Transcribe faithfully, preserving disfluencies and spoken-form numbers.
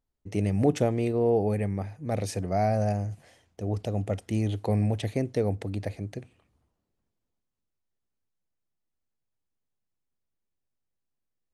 ¿Tienes muchos amigos o eres más, más reservada? ¿Te gusta compartir con mucha gente o con poquita gente?